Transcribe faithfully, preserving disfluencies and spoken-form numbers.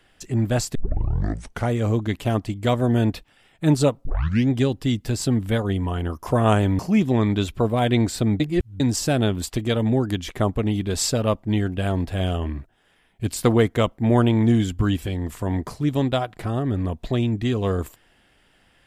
Investigation of Cuyahoga County government ends up being guilty to some very minor crime. Cleveland is providing some big incentives to get a mortgage company to set up near downtown. It's the Wake Up Morning News Briefing from Cleveland dot com and the Plain Dealer.